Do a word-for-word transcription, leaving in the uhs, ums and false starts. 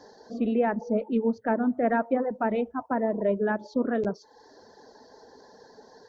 reconciliarse y buscaron terapia de pareja para arreglar su relación.